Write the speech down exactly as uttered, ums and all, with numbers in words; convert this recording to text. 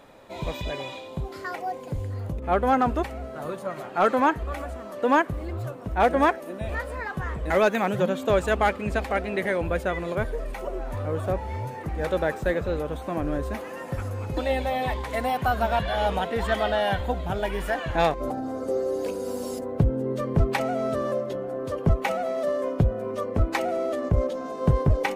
আৰু তোমাৰ নামটো ৰাহুল শৰ্মা আৰু তোমাৰ তোমাৰ আৰু তোমাৰ আৰু আজি মানুহ যথেষ্ট হৈছে পাৰ্কিং চাক পাৰ্কিং দেখে গম পাইছে আপোনালোকে আৰু সব ইয়াতো বাইক চাইক আছে যথেষ্ট মানুহ আছে কোনে এনে এনে এটা জায়গাত মাতিছে মানে খুব ভাল লাগিছে অ